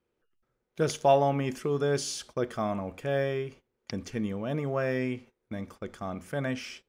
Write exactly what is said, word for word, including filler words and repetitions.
Just follow me through this, click on OK, continue anyway, and then click on finish.